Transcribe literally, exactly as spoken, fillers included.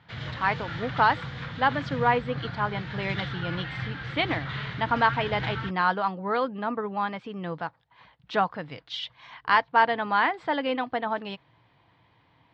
Title bukas laban sa rising Italian player na si Jannik Sinner na kamakailan ay tinalo ang world number one na si Novak Djokovic. At para naman sa lagay ng panahon ngayon,